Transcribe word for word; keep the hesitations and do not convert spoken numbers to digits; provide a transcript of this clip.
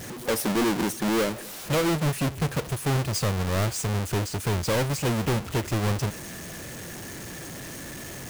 possibilities to do that. Not even if you pick up the phone to someone or ask someone face to face. Obviously you don't particularly want to